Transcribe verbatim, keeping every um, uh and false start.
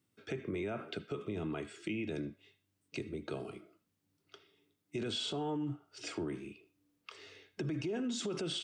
pick me up, to put me on my feet and get me going. It is Psalm three that begins with a